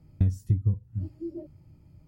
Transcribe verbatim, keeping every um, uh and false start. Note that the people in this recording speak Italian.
domestico